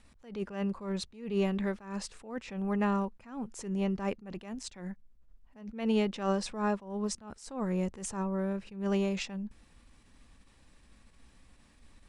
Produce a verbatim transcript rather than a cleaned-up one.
Lady Glencore's beauty and her vast fortune were now counts in the indictment against her, and many a jealous rival was not sorry at this hour of humiliation.